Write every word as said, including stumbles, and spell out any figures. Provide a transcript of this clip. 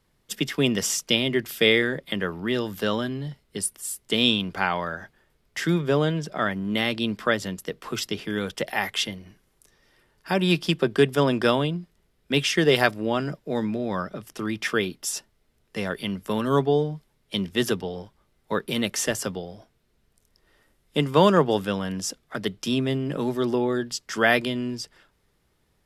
Between the standard fare and a real villain is staying power. True villains are a nagging presence that push the heroes to action. How do you keep a good villain going? Make sure they have one or more of three traits. They are invulnerable, invisible, or inaccessible. Invulnerable villains are the demon overlords, dragons,